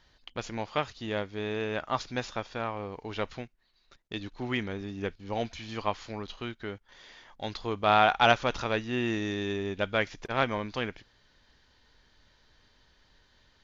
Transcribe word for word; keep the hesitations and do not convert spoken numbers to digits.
Bah, c'est mon frère qui avait un semestre à faire euh, au Japon. Et du coup, oui, il m'a- il a vraiment pu vivre à fond le truc euh, entre bah, à la fois travailler et là-bas, et cetera. Mais en même temps, il a pu